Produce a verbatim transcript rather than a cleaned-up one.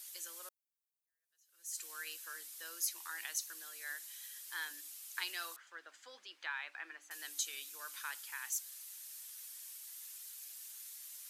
is a little of a story for those who aren't as familiar. Um, I know for the full deep dive, I'm going to send them to your podcast.